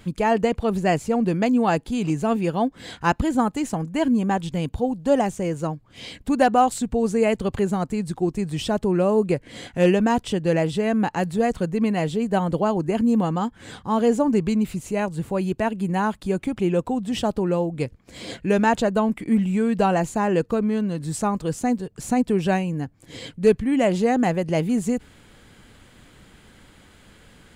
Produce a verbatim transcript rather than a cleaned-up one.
L'amicale d'improvisation de Maniwaki et les environs a présenté son dernier match d'impro de la saison. Tout d'abord supposé être présenté du côté du Château Logue, le match de la Gemme a dû être déménagé d'endroit au dernier moment en raison des bénéficiaires du foyer Père Guinard qui occupent les locaux du Château Logue. Le match a donc eu lieu dans la salle commune du centre Saint-Eugène. De plus, la Gemme avait de la visite